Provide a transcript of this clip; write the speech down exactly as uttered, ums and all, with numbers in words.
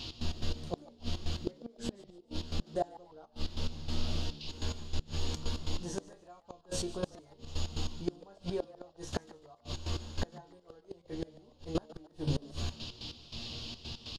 This is the graph of the sequence A I. You must be aware of this kind of graph, as I have been already interviewing you in my previous videos.